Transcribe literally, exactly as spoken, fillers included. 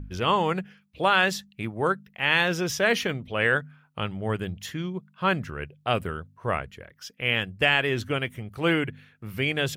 his own. Plus, he worked as a session player on more than two hundred other projects. And that is going to conclude Venus